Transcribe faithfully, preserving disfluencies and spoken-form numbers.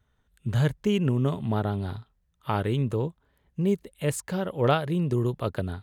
ᱫᱷᱟᱹᱨᱛᱤ ᱱᱩᱱᱟᱹᱜ ᱢᱟᱨᱟᱝᱟ ᱟᱨ ᱤᱧ ᱫᱚ ᱱᱤᱛ ᱮᱥᱠᱟᱨ ᱚᱲᱟᱜ ᱨᱤᱧ ᱫᱩᱲᱩᱵ ᱟᱠᱟᱱᱟ ᱾